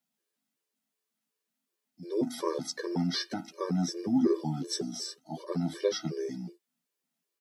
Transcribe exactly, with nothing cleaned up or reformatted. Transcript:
Notfalls kann man statt eines Nudelholzes auch eine Flasche nehmen.